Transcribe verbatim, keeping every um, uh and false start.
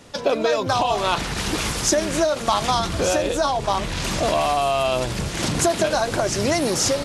都没有空啊，先知很忙啊，先知好忙。哇，这真的很可惜，因为你先。